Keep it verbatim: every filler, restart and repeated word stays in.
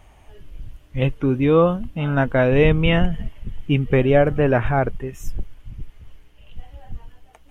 Estudió en la Academia Imperial de las Artes.